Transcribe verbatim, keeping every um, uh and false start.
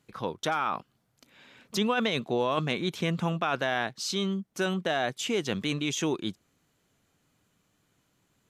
口罩。尽管美国每一天通报的新增的确诊病例数已